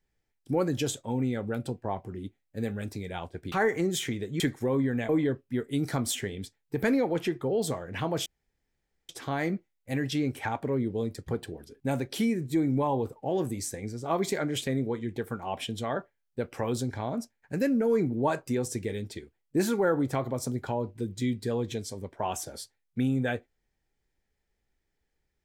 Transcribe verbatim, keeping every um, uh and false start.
It's more than just owning a rental property and then renting it out to people. Entire industry that you to grow your net, grow your, your income streams, depending on what your goals are and how much time, energy, and capital you're willing to put towards it. Now, the key to doing well with all of these things is obviously understanding what your different options are, the pros and cons, and then knowing what deals to get into. This is where we talk about something called the due diligence of the process, meaning that